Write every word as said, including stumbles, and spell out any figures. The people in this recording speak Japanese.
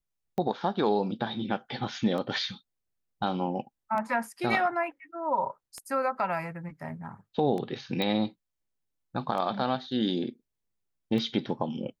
ほぼ作業みたいになってますね、私は。あの、あ、じゃあ好きではないけど、必要だからやるみたいな。そうですね。だからうん。新しいレシピとかも